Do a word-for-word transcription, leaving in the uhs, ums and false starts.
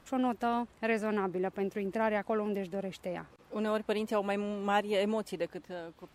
și o notă rezonabilă pentru intrare acolo unde își dorește ea. Uneori părinții au mai mari emoții decât copiii.